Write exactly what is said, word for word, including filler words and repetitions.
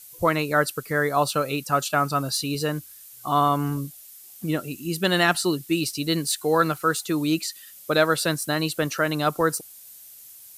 point eight yards per carry, also eight touchdowns on the season. Um, you know, he's been an absolute beast. He didn't score in the first two weeks, but ever since then, he's been trending upwards.